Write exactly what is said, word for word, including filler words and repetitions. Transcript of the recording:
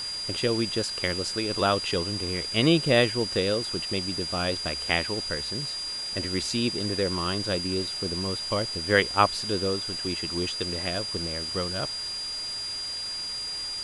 And shall we just carelessly allow children to hear any casual tales which may be devised by casual persons, and to receive into their minds ideas for the most part the very opposite of those which we should wish them to have when they are grown up?